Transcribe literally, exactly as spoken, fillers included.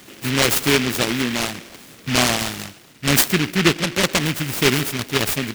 E nós temos aí uma, uma, uma estrutura completamente diferente na criação de